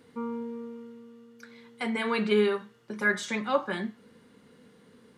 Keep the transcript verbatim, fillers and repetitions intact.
And then we do the third string open,